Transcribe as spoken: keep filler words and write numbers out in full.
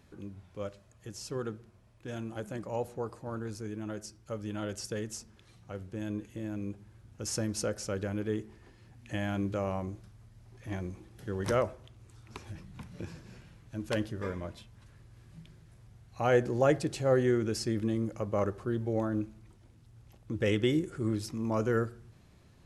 but it's sort of been, I think, all four corners of the United, of the United States. I've been in a same-sex identity, and, um, and here we go. And thank you very much. I'd like to tell you this evening about a preborn baby whose mother